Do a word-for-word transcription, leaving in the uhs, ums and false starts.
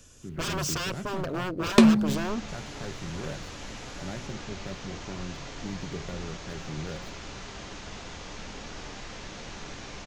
We have a side form that won't run, I presume? That's pricing risk. And I think professional firms need to get better at pricing risk.